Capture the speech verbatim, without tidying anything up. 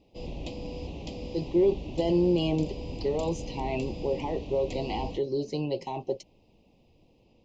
The group, then named Girls' Tyme, were heartbroken after losing the competition.